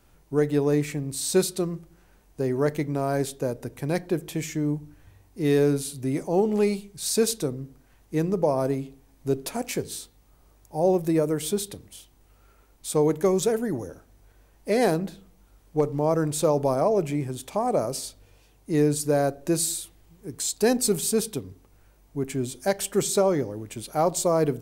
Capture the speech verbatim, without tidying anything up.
regulation system. They recognized that the connective tissue is the only system in the body that touches all of the other systems. So it goes everywhere. And what modern cell biology has taught us is that this extensive system, which is extracellular, which is outside of